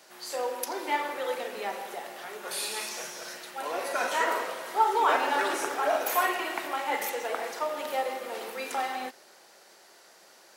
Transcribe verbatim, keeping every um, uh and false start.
So we're never really going to be out of debt, right? For the next twenty years. Well, that's not true. Well, no, I mean, I'm just I'm trying to get it through my head because I, I totally get it. You know, you refinance.